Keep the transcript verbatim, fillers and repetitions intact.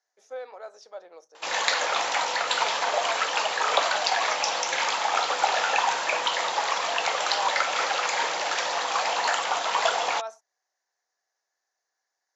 filmen oder sich über den lustig machen.